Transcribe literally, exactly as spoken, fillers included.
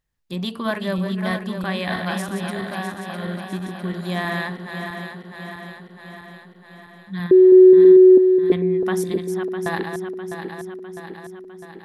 Jadi keluarga Bunda tuh kayak nggak setuju kan kalau Lutfi tuh kuliah. Nah, dan pas ini